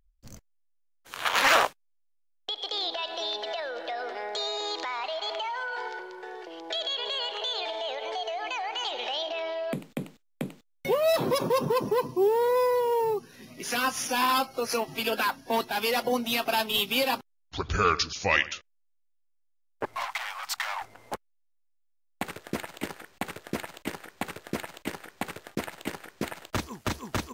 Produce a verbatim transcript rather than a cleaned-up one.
Isso é um assalto, seu filho da puta. Vira a bundinha pra mim, vira. Prepare to fight. Okay, let's go. Ooh, ooh, ooh.